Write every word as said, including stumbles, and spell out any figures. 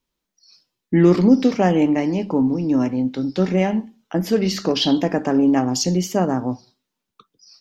Lurmuturraren gaineko muinoaren tontorrean Antzorizko Santa Katalina baseliza dago.